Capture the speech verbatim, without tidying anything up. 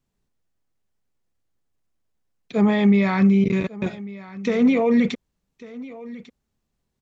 تمام يعني. تاني قول لي كده. تاني قول لي كده.